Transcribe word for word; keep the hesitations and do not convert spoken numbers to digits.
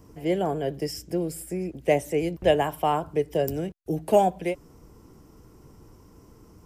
Ville, on a décidé aussi d'essayer de la faire bétonner au complet.